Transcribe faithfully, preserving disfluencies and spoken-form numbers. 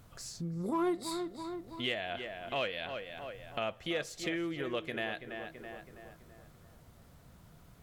What? Yeah. yeah. Oh yeah. Oh yeah. Oh yeah. Uh, P S two, uh, P S two you're looking you're at. Looking at